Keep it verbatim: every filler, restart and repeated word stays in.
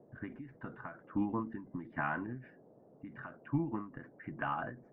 Registertrakturen sind mechanisch, die Trakturen des Pedals